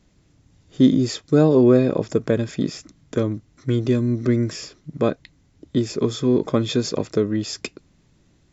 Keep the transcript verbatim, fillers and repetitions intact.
he is well aware of the benefits the medium brings but is also conscious of the risks